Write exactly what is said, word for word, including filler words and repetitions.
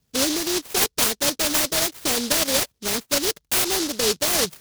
पूर्ण रूप से पाकल टमाटर एक सौंदर्य वास्तविक आनंद देता है।